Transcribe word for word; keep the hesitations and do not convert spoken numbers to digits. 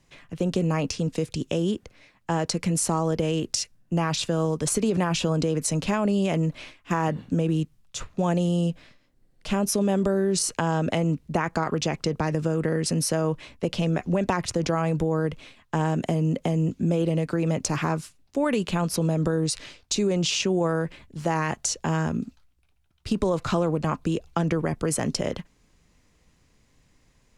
I think in nineteen fifty-eight, uh, to consolidate Nashville, the city of Nashville and Davidson County, and had maybe twenty council members, um, and that got rejected by the voters. And so they came, went back to the drawing board um, and and made an agreement to have forty council members to ensure that um, people of color would not be underrepresented.